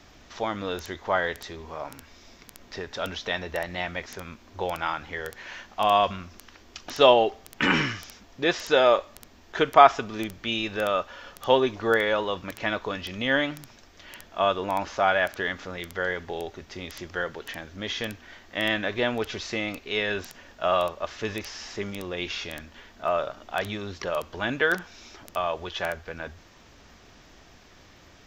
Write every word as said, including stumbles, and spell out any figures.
formula is required to um, to, to understand the dynamics and going on here. Um, so this uh, could possibly be the holy grail of mechanical engineering, uh, the long sought after infinitely variable, continuously variable transmission. And again, what you're seeing is uh, a physics simulation. Uh, I used uh, Blender, uh, which I've been a